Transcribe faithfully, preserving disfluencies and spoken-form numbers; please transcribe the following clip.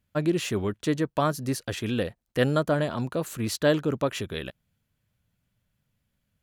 मागीर शेवटचे जे पांच दीस आशिल्ले, तेन्ना ताणें आमकां फ्री स्टायल करपाक शिकयलें.